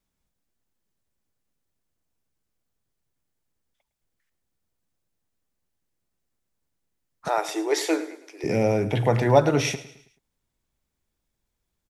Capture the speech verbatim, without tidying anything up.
Ah sì, questo eh, per quanto riguarda lo sci...